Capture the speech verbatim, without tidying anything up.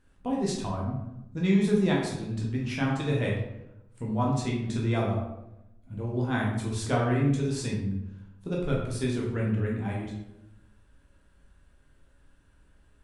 By this time, the news of the accident had been shouted ahead from one team to the other, and all hands were scurrying to the scene for the purposes of rendering aid.